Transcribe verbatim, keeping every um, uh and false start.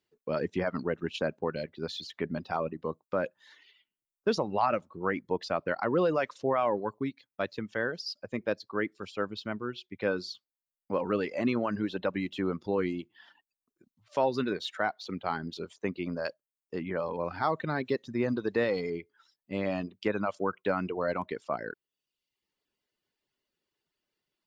well, if you haven't read Rich Dad Poor Dad, because that's just a good mentality book. But there's a lot of great books out there. I really like four hour Workweek by Tim Ferriss. I think that's great for service members because, well, really anyone who's a W two employee falls into this trap sometimes of thinking that, you know, well, how can I get to the end of the day and get enough work done to where I don't get fired?